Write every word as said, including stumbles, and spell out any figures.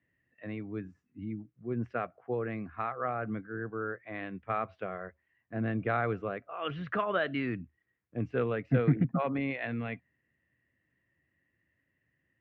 and he was he wouldn't stop quoting Hot Rod, MacGruber, and Popstar. And then Guy was like, "Oh, let's just call that dude." And so like so he called me and like